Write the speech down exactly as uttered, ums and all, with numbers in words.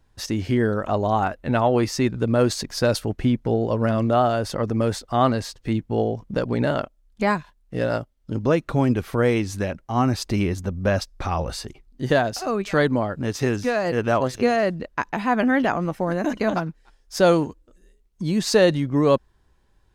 see here a lot. And I always see that the most successful people around us are the most honest people that we know. Yeah. You know? Blake coined a phrase that honesty is the best policy. Yes. Oh, yeah. Trademark. It's his. Good. That was good. I haven't heard that one before. That's a good one. So you said you grew up